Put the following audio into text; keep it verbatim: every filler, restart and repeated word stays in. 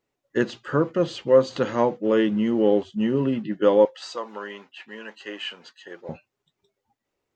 Its purpose was to help lay Newell's newly developed submarine communications cable.